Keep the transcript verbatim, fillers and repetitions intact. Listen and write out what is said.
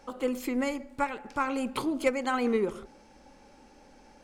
Elle fumait par, par les trous qu'il y avait dans les murs.